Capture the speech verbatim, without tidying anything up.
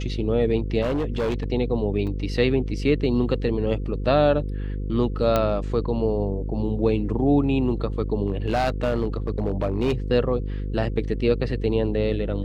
diecinueve, veinte años, ya ahorita tiene como veintiséis, veintisiete y nunca terminó de explotar, nunca fue como, como un Wayne Rooney, nunca fue como un Zlatan, nunca fue como un Van Nistelrooy. Las expectativas que se tenían de él eran